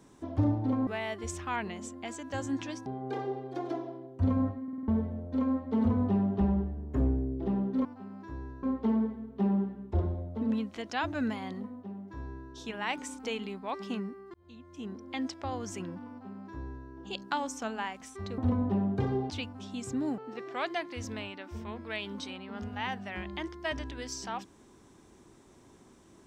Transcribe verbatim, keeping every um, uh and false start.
Wear this harness as it doesn't twist. Meet the Doberman. He likes daily walking, eating and posing. He also likes to trick his moo. The product is made of full-grain genuine leather and padded with soft